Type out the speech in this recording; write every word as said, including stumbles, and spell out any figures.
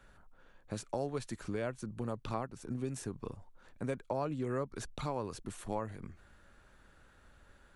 has always declared that Bonaparte is invincible and that all Europe is powerless before him.